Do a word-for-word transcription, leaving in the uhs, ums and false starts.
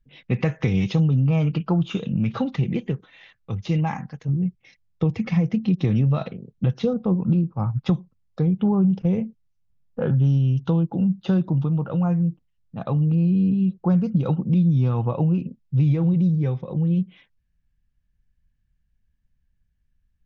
người ta kể cho mình nghe những cái câu chuyện mình không thể biết được ở trên mạng các thứ ấy. Tôi thích hay thích cái kiểu như vậy. Đợt trước tôi cũng đi khoảng chục cái tour như thế, tại vì tôi cũng chơi cùng với một ông anh là ông ấy quen biết nhiều, ông cũng đi nhiều, và ông ấy vì ông ấy đi nhiều và ông ấy